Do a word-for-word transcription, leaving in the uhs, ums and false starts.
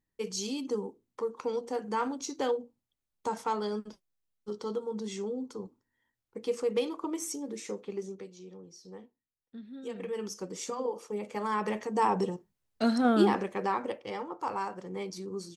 Impedido por conta da multidão. Tá falando todo mundo junto, porque foi bem no comecinho do show que eles impediram isso, né? E a Uhum. primeira música do show foi aquela Abracadabra. E Aham. abracadabra é uma palavra, né, de uso